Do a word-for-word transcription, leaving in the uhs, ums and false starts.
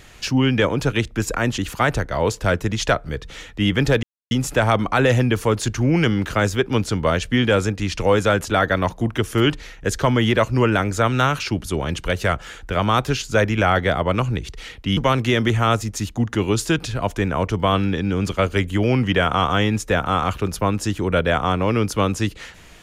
Schulen der Unterricht bis einschließlich Freitag aus, teilte die Stadt mit. Die Winterdienste haben alle Hände voll zu tun. Im Kreis Wittmund zum Beispiel, da sind die Streusalzlager noch gut gefüllt. Es komme jedoch nur langsam Nachschub, so ein Sprecher. Dramatisch sei die Lage aber noch nicht. Die Autobahn GmbH sieht sich gut gerüstet. Auf den Autobahnen in unserer Region wie der A eins, der A achtundzwanzig oder der A neunundzwanzig